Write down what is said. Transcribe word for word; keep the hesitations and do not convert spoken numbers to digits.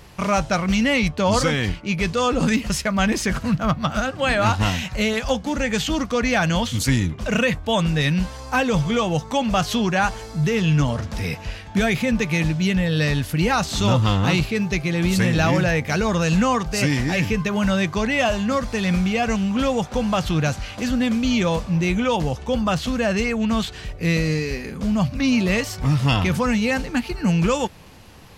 Terminator, sí. y que todos los días se amanece con una mamada nueva, eh, ocurre que surcoreanos sí. responden a los globos con basura del norte. Pero hay gente que viene el, el friazo, Ajá. hay gente que le viene sí. la ola de calor del norte, sí. hay gente, bueno, de Corea del Norte le enviaron globos con basuras. Es un envío de globos con basura de unos, eh, unos miles Ajá. que fueron llegando. Imaginen un globo